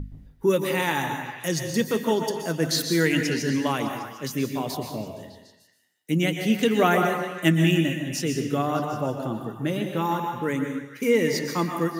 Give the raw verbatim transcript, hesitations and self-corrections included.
who have had as difficult of experiences in life as the Apostle Paul did. And yet he could write it and mean it and say, the God of all comfort. May God bring his comfort